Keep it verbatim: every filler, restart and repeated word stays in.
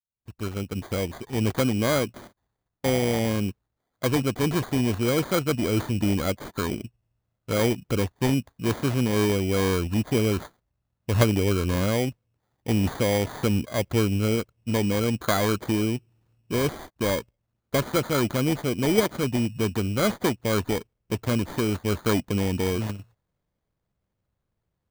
to present themselves in the coming months. And I think what's interesting is we always talk about the ocean being upstream, right? But I think this is an area where retailers are having to order now, and you saw some upward mo- momentum prior to this, that that stuff's already coming, so it may actually be the domestic market that kind of shows where freight demand is.